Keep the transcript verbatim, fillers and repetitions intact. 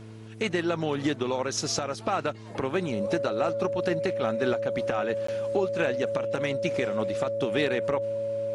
e della moglie Dolores Sara Spada, proveniente dall'altro potente clan della capitale, oltre agli appartamenti che erano di fatto vere e proprie